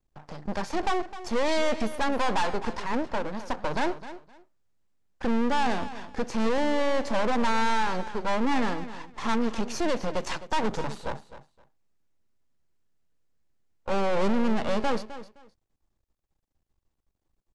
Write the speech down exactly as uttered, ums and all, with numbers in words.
그러니까 세 번, 제일 비싼 거 말고 그 다음 거를 했었거든? 근데 그 제일 저렴한 그거는 방이 객실이 되게 작다고 들었어. 어, 왜냐면 애가 있어.